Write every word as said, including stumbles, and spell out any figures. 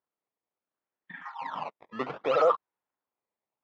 ديك اختيارات.